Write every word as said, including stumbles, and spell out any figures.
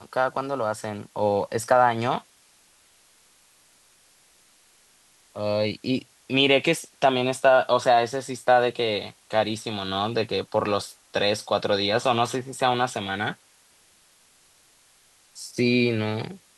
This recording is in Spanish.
¿Cada cuándo lo hacen? ¿O es cada año? Ay, y mire que es también está, o sea, ese sí está de que carísimo, ¿no? De que por los tres cuatro días, o no sé si sea una semana. Sí, no.